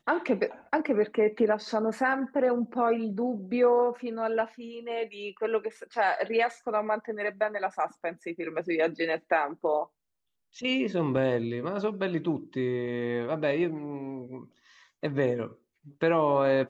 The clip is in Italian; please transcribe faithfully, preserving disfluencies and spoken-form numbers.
Anche, per- anche perché ti lasciano sempre un po' il dubbio fino alla fine di quello che... s- cioè, riescono a mantenere bene la suspense i film sui viaggi nel tempo. Sì, sono belli, ma sono belli tutti. Vabbè, io, mm, è vero, però è